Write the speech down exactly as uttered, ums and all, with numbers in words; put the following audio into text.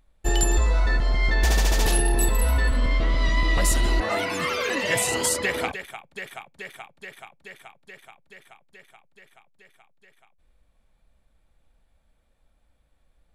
Listen, lady, this is a stick up, dick up, dick up, dick up, dick up, dick up, dick up, dick up, dick up, dick up, dick up, dick up, dick up.